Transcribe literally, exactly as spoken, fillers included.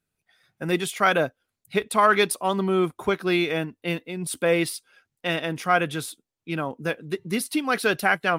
and they just try to hit targets on the move quickly and in, in space and, and try to just, you know, th- th- this team likes to attack downfield